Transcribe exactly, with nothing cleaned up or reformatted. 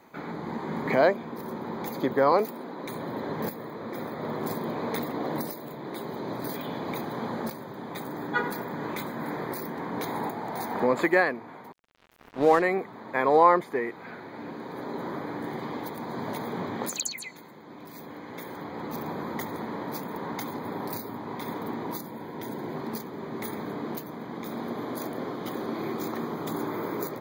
Okay, let's keep going. Once again, warning and alarm state.